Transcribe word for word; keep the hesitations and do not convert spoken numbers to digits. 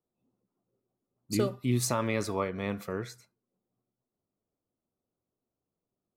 So you, you saw me as a white man first?